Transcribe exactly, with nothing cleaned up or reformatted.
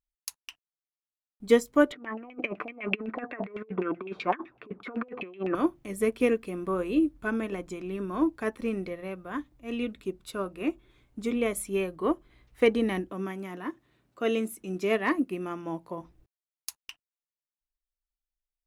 Josport mang'eny e Kenya gin kaka David Rudisha, Kipchoge Keino, Ezekiel Kemboi, Pamela Jelimo, Catherine Ndereba, Eliud Kipchoge, Julius Yego, Ferdinand Omanyala, Collins Injera gi mamoko.